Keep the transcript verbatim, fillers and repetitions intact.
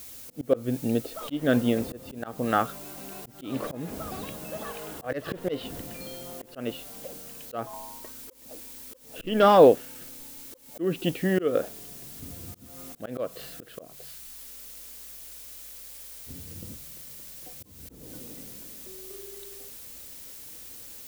überwinden mit Gegnern, die uns jetzt hier nach und nach entgegenkommen. Aber der trifft mich. Gibt's doch nicht. So. Hinauf! Durch die Tür! Mein Gott, es wird schwarz.